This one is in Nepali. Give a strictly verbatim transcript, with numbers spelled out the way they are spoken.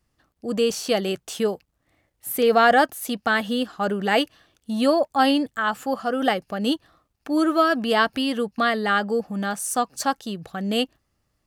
उद्देश्यले थियो, सेवारत सिपाहीहरूलाई यो ऐन आफूहरूलाई पनि पूर्वव्यापी रूपमा लागु हुन सक्छ कि भन्ने